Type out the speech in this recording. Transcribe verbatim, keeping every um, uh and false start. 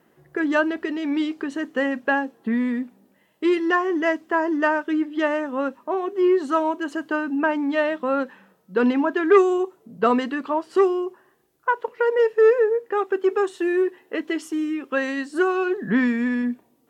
que Yannick Némique s'était battu. Il allait à la rivière en disant de cette manière « Donnez-moi de l'eau dans mes deux grands seaux ». A-t-on jamais vu qu'un petit bossu était si résolu?